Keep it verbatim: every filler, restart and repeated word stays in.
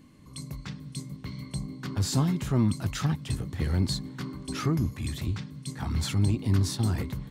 Aside from attractive appearance, true beauty comes from the inside,